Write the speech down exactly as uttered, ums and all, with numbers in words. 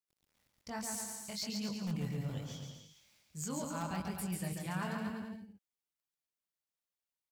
Das erschien ihr ungehörig. So arbeitet sie seit Jahren